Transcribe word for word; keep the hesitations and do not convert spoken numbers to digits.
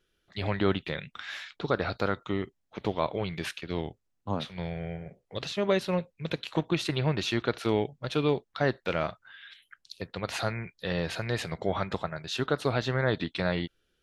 日本料理店とかで働くことが多いんですけど、はい。その、私の場合、その、また帰国して日本で就活を、まあ、ちょうど帰ったら、えっと、またさん、えー、さんねん生の後半とかなんで、就活を始めないといけない